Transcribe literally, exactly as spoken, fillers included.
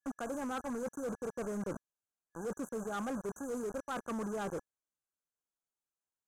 கடினமாக முயற்சி எடுத்திருக்க வேண்டும். முயற்சி செய்யாமல் வெற்றியை எதிர்பார்க்க முடியாது.